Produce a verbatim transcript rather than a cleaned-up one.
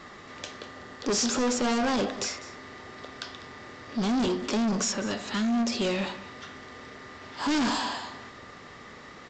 This is a place that I liked. Many things have I found here.